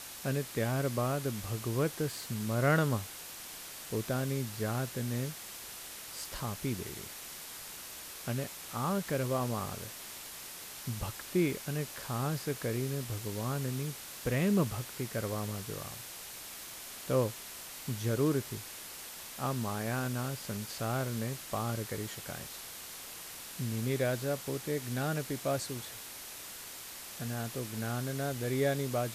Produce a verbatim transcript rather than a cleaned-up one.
અને ત્યારબાદ ભગવત સ્મરણમાં પોતાની જાતને સ્થાપી દેવી. અને આ કરવામાં આવે ભક્તિ, અને ખાસ કરીને ભગવાનની પ્રેમ ભક્તિ કરવામાં જો આવે તો જરૂરથી આ માયાના સંસારને પાર કરી શકાય છે. નિમિ રાજા પોતે જ્ઞાન પીપાસુ છે, અને આ તો જ્ઞાનના દરિયાની બાજુ